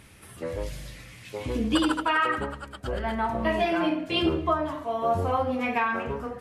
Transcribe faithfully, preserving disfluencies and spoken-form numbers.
Hindi pa. Wala na akong Kasi may pimple ako, so ginagamit ko